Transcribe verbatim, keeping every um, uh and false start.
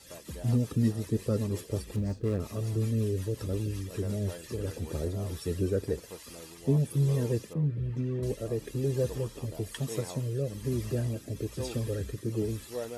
Donc n'hésitez pas dans l'espace commentaire à me donner votre avis justement sur la comparaison de ces deux athlètes. Et on finit avec une vidéo avec les athlètes qui ont fait sensation lors des dernières compétitions dans la catégorie